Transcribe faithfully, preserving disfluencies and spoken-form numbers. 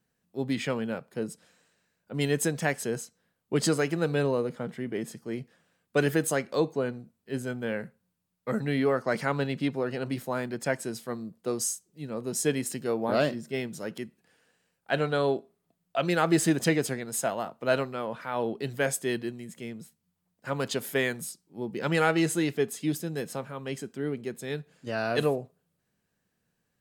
will be showing up. Because, I mean, it's in Texas, which is like in the middle of the country, basically. But if it's like Oakland is in there or New York, like how many people are going to be flying to Texas from those, you know, those cities to go watch right. these games? Like it, I don't know. I mean, obviously the tickets are going to sell out, but I don't know how invested in these games, how much of fans will be. I mean, obviously if it's Houston that somehow makes it through and gets in, yeah, I've, it'll,